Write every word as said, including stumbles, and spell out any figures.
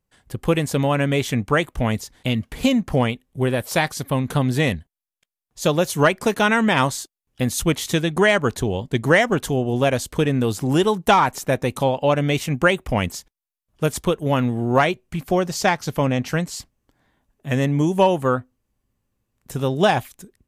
to put in some automation breakpoints and pinpoint where that saxophone comes in. So let's right-click on our mouse and switch to the grabber tool. The grabber tool will let us put in those little dots that they call automation breakpoints. Let's put one right before the saxophone entrance and then move over to the left,